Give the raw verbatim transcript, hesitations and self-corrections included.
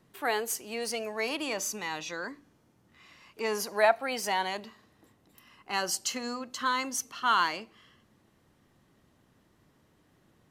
Difference using radius measure is represented as two times pi